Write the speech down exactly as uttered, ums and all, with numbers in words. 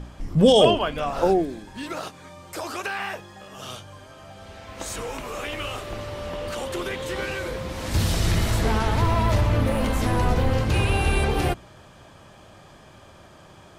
Whoa! Oh my god! Oh!